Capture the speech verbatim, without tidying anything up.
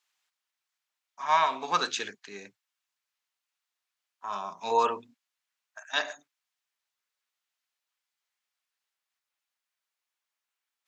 हाँ, बहुत अच्छी लगती है। हाँ, और अ